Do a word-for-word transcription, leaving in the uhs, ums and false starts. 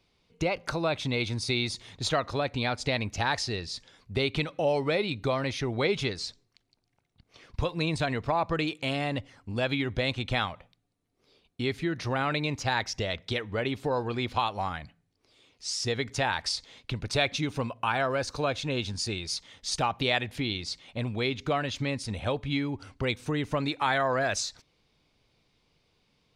Debt collection agencies to start collecting outstanding taxes. They can already garnish your wages, put liens on your property, and levy your bank account. If you're drowning in tax debt, get ready for a relief hotline. Civic Tax can protect you from I R S collection agencies, stop the added fees and wage garnishments, and help you break free from the I R S.